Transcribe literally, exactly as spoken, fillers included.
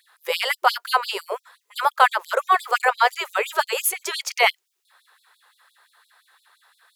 வேலை பார்க்காமையும் நமக்கான வருமானம் வர்ற மாதிரி வழிவகையை செஞ்சு வச்சுட்டேன்.